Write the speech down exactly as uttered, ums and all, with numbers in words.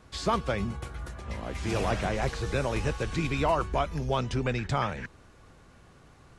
something. Oh, I feel like I accidentally hit the D V R button one too many times.